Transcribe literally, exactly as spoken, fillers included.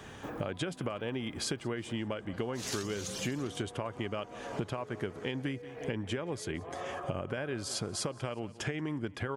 uh, just about any situation you might be going through. As June was just talking about the topic of envy and jealousy, uh, that is subtitled Taming the Terrible